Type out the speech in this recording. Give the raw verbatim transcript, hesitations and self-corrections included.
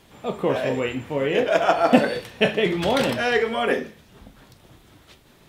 Of course, hey. We're waiting for you. Right. Hey, good morning. Hey, good morning.